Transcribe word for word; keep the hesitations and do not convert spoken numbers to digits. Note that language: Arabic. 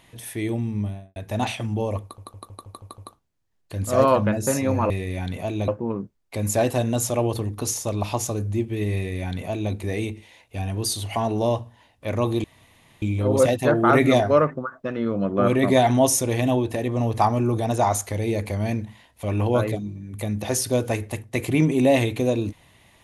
في يوم تنحي مبارك. كان ساعتها اه، كان تاني الناس يوم على يعني قال لك، طول. كان ساعتها الناس ربطوا القصة اللي حصلت دي ب... يعني قال لك ده ايه، يعني بص سبحان الله الراجل اللي هو وساعتها شاف عزل ورجع، مبارك ومات تاني يوم، الله يرحمه. ورجع مصر هنا وتقريبا واتعمل له جنازة عسكرية كمان. فاللي هو ايوه. كان كان تحس كده تك- تك- تكريم إلهي كده